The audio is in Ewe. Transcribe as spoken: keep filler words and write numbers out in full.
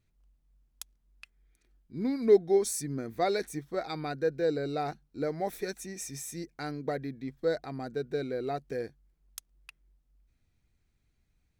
Nu nogo si me valeti ƒe amadede le la le mɔfiati si si aŋgbaɖiɖi ƒe amadede le la te.